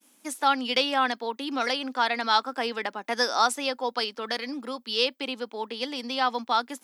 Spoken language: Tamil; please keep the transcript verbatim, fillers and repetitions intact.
பாகிஸ்தான் இடையேயான போட்டி மழையின் காரணமாக கைவிடப்பட்டது. ஆசிய கோப்பை தொடரின் குரூப் ஏ பிரிவு போட்டியில் இந்தியாவும் பாகிஸ்தான்